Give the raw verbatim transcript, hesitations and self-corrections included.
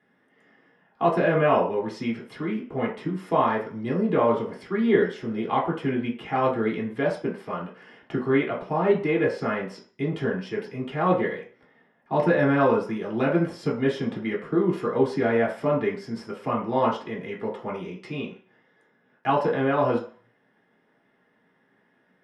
AltaML will receive three point two five million dollars over three years from the Opportunity Calgary Investment Fund to create applied data science internships in Calgary. AltaML is the eleventh submission to be approved for O C I F funding since the fund launched in April twenty eighteen. AltaML has